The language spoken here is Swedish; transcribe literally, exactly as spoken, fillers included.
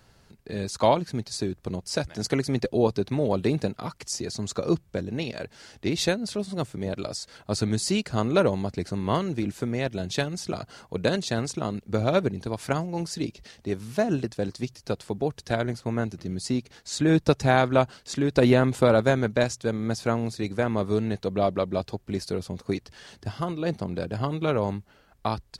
eh, ska liksom inte se ut på något sätt. Nej. Den ska liksom inte åt ett mål. Det är inte en aktie som ska upp eller ner. Det är känslor som ska förmedlas. Alltså musik handlar om att liksom man vill förmedla en känsla. Och den känslan behöver inte vara framgångsrik. Det är väldigt, väldigt viktigt att få bort tävlingsmomentet i musik. Sluta tävla, sluta jämföra. Vem är bäst, vem är mest framgångsrik, vem har vunnit och bla bla bla, topplistor och sånt skit. Det handlar inte om det. Det handlar om att